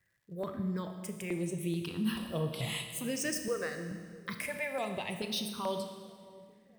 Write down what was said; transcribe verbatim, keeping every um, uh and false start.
what not to do as a vegan. Okay. So there's this woman, I could be wrong, but I think she's called